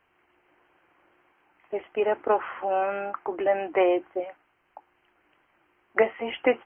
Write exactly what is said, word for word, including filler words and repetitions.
Respira profund, cu blândețe. Găsește